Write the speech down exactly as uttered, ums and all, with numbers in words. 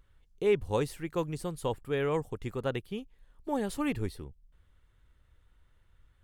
এই voice recognition ছফ্টৱেৰৰ সঠিকতা দেখি মই আচৰিত হৈছোঁ।